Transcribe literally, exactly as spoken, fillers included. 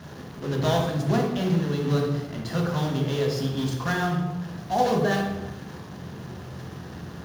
when the Dolphins went into New England and took home the A F C East crown. All of that